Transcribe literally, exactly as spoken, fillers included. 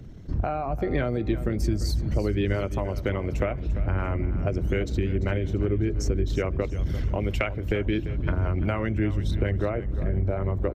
Uh, I think the only difference is probably the amount of time I spent on the track. Um, as a first year, you managed a little bit, so this year I've got on the track a fair bit. Um, no injuries, which has been great, and um, I've got